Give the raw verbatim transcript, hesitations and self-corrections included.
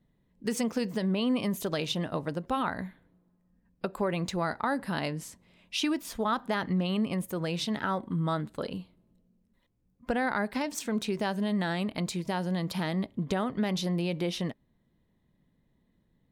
This includes the main installation over the bar. According to our archives, she would swap that main installation out monthly. But our archives from two thousand nine and two thousand ten don't mention the addition